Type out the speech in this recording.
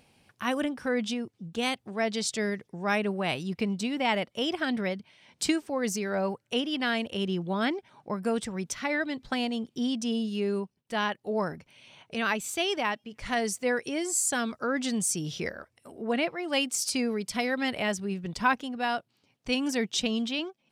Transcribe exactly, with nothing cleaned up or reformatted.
I would encourage you, get registered right away. You can do that at eight hundred, two four zero, eight nine eight one or go to retirement planning e d u dot org. You know, I say that because there is some urgency here. When it relates to retirement, as we've been talking about, things are changing.